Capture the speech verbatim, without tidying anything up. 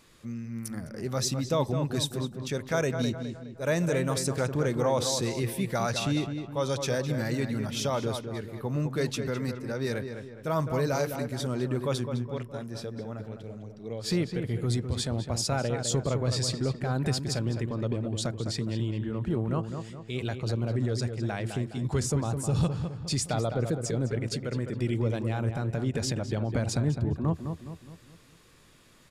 evasività o comunque sfrut- cercare di rendere le nostre creature grosse e efficaci, cosa c'è di meglio di una Shadow Spear che comunque ci permette di avere trampole e lifelink, che sono le due cose più importanti se abbiamo una creatura molto grossa. Sì, perché così possiamo passare sopra qualsiasi bloccante, specialmente quando abbiamo un sacco di segnalini più uno più uno, e la cosa meravigliosa è che il lifelink in questo mazzo ci sta alla perfezione, perché ci permette di riguadagnare tanta vita se l'abbiamo persa nel turno.